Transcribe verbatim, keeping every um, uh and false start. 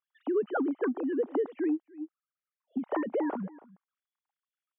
You would tell me something of its history. He sat down.